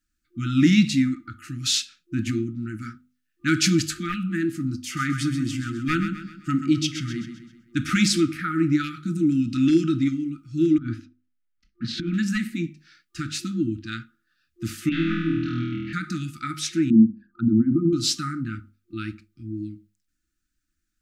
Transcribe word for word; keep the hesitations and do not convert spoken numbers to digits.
will lead you across the Jordan River. Now choose twelve men from the tribes of Israel, one from each tribe. The priests will carry the ark of the Lord, the Lord of the whole earth. As soon as their feet touch the water, the flow will cut off upstream, and the river will stand up like a wall.